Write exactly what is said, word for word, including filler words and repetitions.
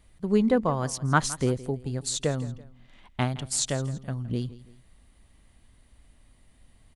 The window bars must therefore be of stone, and of stone only.